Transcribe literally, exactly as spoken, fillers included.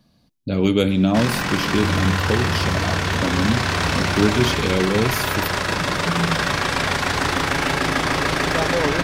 Darüber hinaus besteht ein Codeshare-Abkommen mit British Airways für